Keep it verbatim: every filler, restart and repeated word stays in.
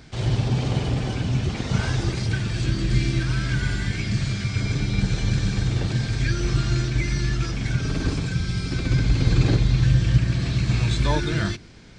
Stalled there.